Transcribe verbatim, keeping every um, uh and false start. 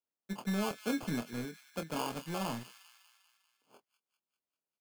and more intimately the God of love.